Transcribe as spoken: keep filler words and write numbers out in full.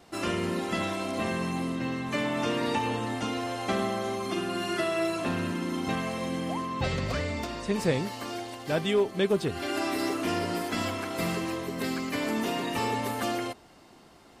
생생 라디오 매거진